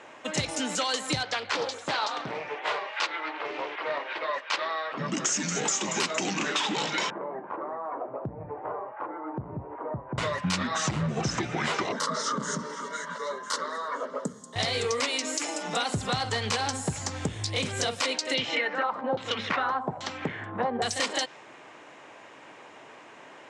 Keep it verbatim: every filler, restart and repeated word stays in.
Du texten sollst, ja dann guck's ab. Mixing Master bei Donald Trump. Mixing Master bei Donald Trump. Ey Reese, was war denn das? Ich zerfick dich hier doch nur zum Spaß. Wenn das ist